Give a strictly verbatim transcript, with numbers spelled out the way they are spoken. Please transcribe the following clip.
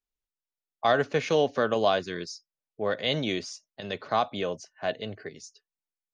Artificial fertilizers were in use and the crop yields had increased.